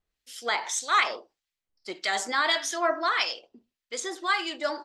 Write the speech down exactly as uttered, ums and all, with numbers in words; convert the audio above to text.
reflects light. So it does not absorb light. This is why you don't